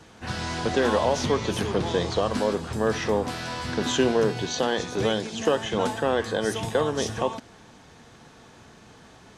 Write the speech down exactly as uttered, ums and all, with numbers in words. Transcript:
But there are all sorts of different things: automotive, commercial, consumer, design, design and construction, electronics, energy, government, health.